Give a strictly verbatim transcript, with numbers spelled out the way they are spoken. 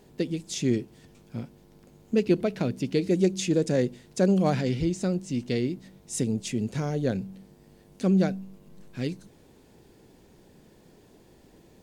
的益處啊。咩叫不求自己嘅益處呢？就係、是、真愛係犧牲自己成全他人。今日喺